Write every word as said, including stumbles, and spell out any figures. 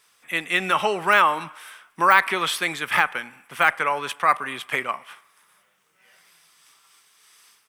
In, in the whole realm, miraculous things have happened. The fact that all this property is paid off.